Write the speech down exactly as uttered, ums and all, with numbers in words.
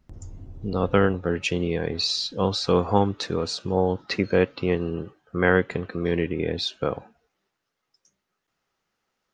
Northern Virginia is also home to a small Tibetan American community as well.